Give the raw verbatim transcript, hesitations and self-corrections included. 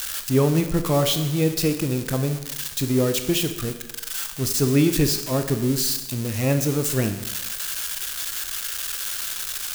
The only precaution he had taken in coming to the archbishopric was to leave his arquebus in the hands of a friend.